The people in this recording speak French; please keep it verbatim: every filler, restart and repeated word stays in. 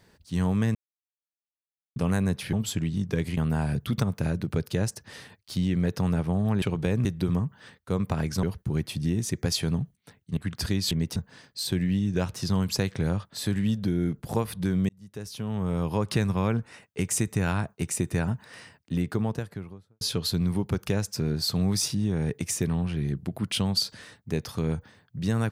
qui emmène dans la nature. Celui d'Agri, il y en a tout un tas de podcasts qui mettent en avant les urbaines et de demain, comme par exemple pour étudier, c'est passionnant. Il est culturé sur les métiers, celui d'artisan upcycler, celui de prof de méditation euh, rock'n'roll, et cetera, et cetera. Les commentaires que je reçois sur ce nouveau podcast sont aussi euh, excellents. J'ai beaucoup de chance d'être euh, bien accompagné